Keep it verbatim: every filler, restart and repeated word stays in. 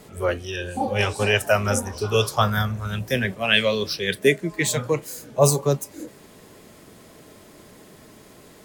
vagy olyankor értelmezni tudod, hanem, hanem tényleg van egy valós értékük, és akkor azokat